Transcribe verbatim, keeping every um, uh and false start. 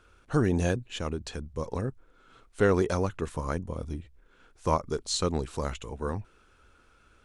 "Hurry, Ned!" shouted Ted Butler, fairly electrified by the thought that suddenly flashed over him.